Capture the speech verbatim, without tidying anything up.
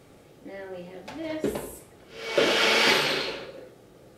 Now we have this.